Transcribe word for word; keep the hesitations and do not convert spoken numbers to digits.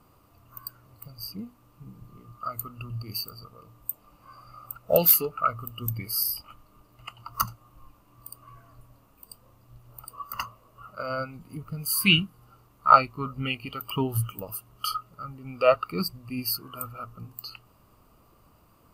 You can see I could do this as well. Also I could do this, and you can see I could make it a closed loft, and in that case this would have happened.